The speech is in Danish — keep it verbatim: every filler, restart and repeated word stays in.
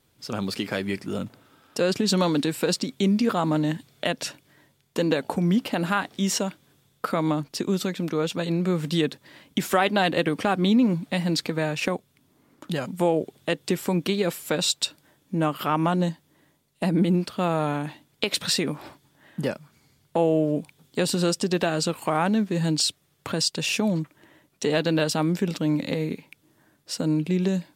som han måske ikke har i virkeligheden. Det er også ligesom om, at det er først i indie-rammerne, at den der komik, han har i sig, kommer til udtryk, som du også var inde på, fordi at i Fright Night er det jo klart meningen, at han skal være sjov. Ja. Hvor at det fungerer først, når rammerne er mindre ekspressive. Ja. Og jeg synes også, det er det, der er så rørende ved hans præstation. Det er den der sammenfiltring af sådan en lille